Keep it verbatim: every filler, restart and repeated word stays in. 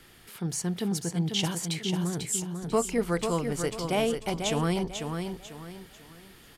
From symptoms From within symptoms just, within two, just months. two months. Book your virtual Book your visit virtual today visit at join. Join.